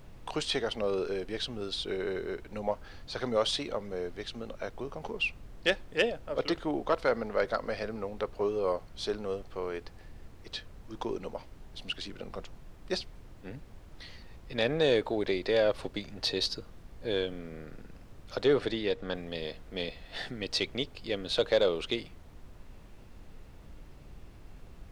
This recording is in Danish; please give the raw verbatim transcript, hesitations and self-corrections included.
krydstjekker sådan noget øh, virksomhedsnummer, øh, så kan man jo også se, om øh, virksomheden er gået konkurs. Ja, ja, ja, absolut. Og det kunne godt være, at man var i gang med at handle med nogen, der prøvede at sælge noget på et, et udgået nummer, hvis man skal sige på den konto. Yes. Mm. En anden øh, god idé, det er at få bilen testet. Øhm, og det er jo fordi, at man med, med, med teknik, jamen så kan der jo ske